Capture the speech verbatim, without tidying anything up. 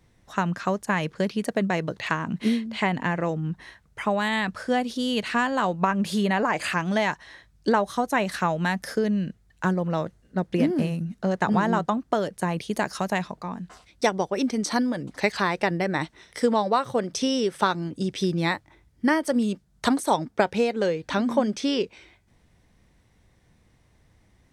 ความเข้าใจเพื่อที่จะเป็นใบเบิกทางแทนอารมณ์เพราะว่าเพื่อที่ถ้าเราบางทีนะหลายครั้งเลยอะเราเข้าใจเขามากขึ้นอารมณ์เราเราเปลี่ยนเองเออแต่ว่าเราต้องเปิดใจที่จะเข้าใจเขาก่อนอยากบอกว่า intention เหมือนคล้ายๆกันได้ไหมคือมองว่าคนที่ฟัง อี พี เนี้ยน่าจะมีทั้งสองประเภทเลยทั้งคนที่